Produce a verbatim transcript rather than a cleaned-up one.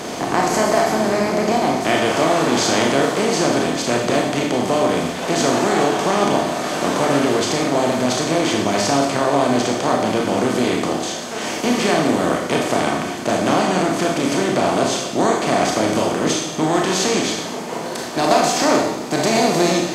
I've said that from the very beginning. And authorities say there is evidence that dead people voting is a real problem, according to a statewide investigation by South Carolina's Department of Motor Vehicles. In January, it found that nine hundred fifty-three ballots were cast by voters who were deceased. Now that's true. The D M V